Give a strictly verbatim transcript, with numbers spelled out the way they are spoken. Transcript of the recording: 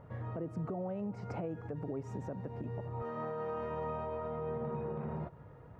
but it's going to take the voices of the people.